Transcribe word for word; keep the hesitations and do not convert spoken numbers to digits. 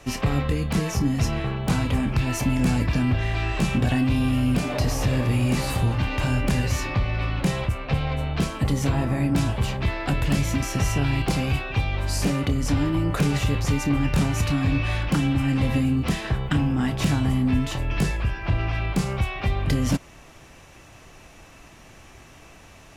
are big business. I don't personally like them, but I need to serve a useful purpose. I desire very much a place in society, so designing cruise ships is my pastime and my living and my challenge. Design